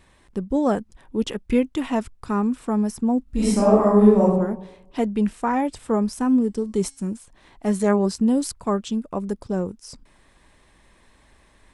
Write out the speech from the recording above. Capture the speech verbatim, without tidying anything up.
The bullet, which appeared to have come from a small pistol or revolver, had been fired from some little distance, as there was no scorching of the clothes.